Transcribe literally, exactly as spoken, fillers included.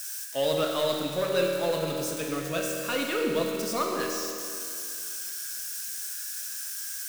All up, all up in Portland, all up in the Pacific Northwest. How you doing? Welcome to Songmas.